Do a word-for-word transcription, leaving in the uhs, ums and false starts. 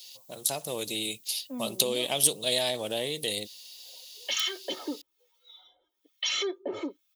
giám sát rồi thì bọn Ừm, đúng tôi rồi. áp dụng A I vào đấy để